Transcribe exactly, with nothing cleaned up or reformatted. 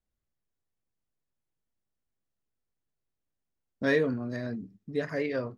ايوه، ما يعني دي حقيقة.